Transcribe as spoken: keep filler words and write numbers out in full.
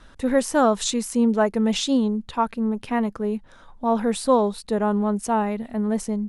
To herself she seemed like a machine, talking mechanically, while her soul stood on one side and listened.